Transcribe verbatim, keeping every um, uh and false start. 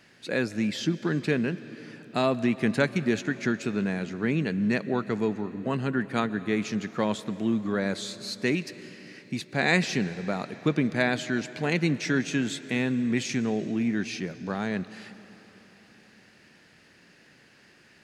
As the superintendent of the Kentucky District Church of the Nazarene, a network of over one hundred congregations across the Bluegrass State, he's passionate about equipping pastors, planting churches, and missional leadership. Brian